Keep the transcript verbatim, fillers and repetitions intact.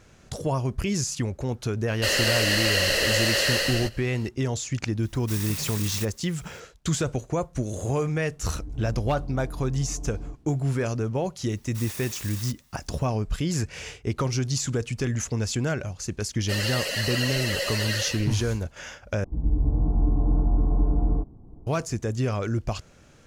trois reprises, si on compte derrière cela les, euh, les élections européennes et ensuite les deux tours des élections législatives. Tout ça pourquoi ? Pour remettre la droite macroniste au gouvernement, qui a été défaite, je le dis, à trois reprises. Et quand je dis sous la tutelle du Front National, alors c'est parce que j'aime bien dead name, comme on dit chez les jeunes, euh, droite, c'est-à-dire le parti